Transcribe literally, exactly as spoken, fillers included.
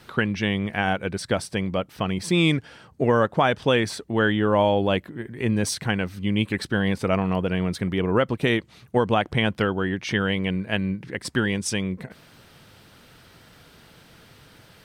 cringing at a disgusting but funny scene, or A Quiet Place where you're all like in this kind of unique experience that I don't know that anyone's going to be able to replicate, or Black Panther where you're cheering and, and experiencing